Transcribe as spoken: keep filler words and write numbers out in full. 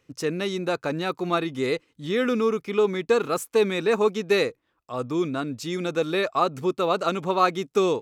ಚೆನ್ನೈಯಿಂದ ಕನ್ಯಾಕುಮಾರಿಗೆ ಏಳುನೂರು ಕಿಲೋಮೀಟರ್ ರಸ್ತೆ ಮೇಲೇ ಹೋಗಿದ್ದೆ, ಅದು ನನ್ ಜೀವ್ನದಲ್ಲೇ ಅದ್ಭುತ್ವಾದ್ ಅನುಭವ ಆಗಿತ್ತು.